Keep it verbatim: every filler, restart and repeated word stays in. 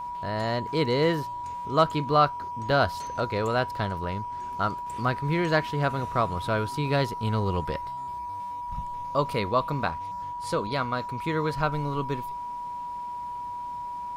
And it is Lucky Block Dust. Okay, well that's kind of lame. Um, my computer's actually having a problem, so I will see you guys in a little bit. Okay, welcome back. So yeah, my computer was having a little bit of